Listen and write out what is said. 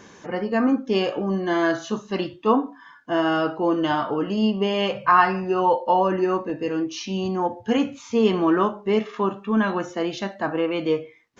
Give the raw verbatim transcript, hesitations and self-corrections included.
Praticamente un soffritto eh, con olive, aglio, olio, peperoncino, prezzemolo. Per fortuna questa ricetta prevede